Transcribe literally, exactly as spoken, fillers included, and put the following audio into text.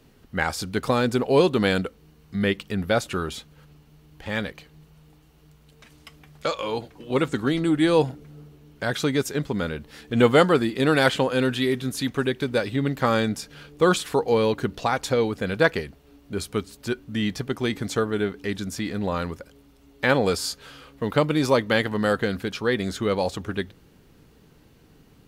Massive declines in oil demand make investors panic. Uh-oh, what if the Green New Deal actually gets implemented? In November, the International Energy Agency predicted that humankind's thirst for oil could plateau within a decade. This puts the typically conservative agency in line with analysts from companies like Bank of America and Fitch Ratings, who have also predicted